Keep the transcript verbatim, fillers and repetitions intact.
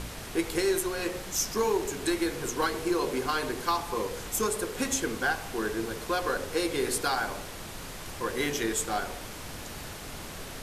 Ikeizue strove to dig in his right heel behind Akafo so as to pitch him backward in the clever Ege style, or A J style.